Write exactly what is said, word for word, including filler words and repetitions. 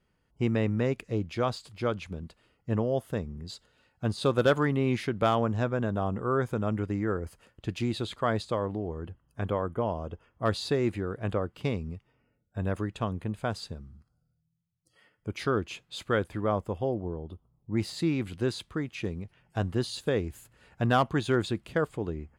He may make a just judgment in all things, and so that every knee should bow in heaven and on earth and under the earth to Jesus Christ our Lord, and our God, our Savior, and our King, and every tongue confess him. The Church, spread throughout the whole world, received this preaching and this faith, and now preserves it carefully